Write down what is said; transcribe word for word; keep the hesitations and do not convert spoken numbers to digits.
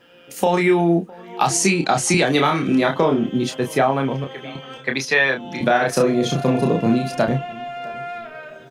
portfóliu asi, asi, ja nemám nejako nič špeciálne, možno keby, keby ste vy chceli niečo k tomuto doplniť, tak?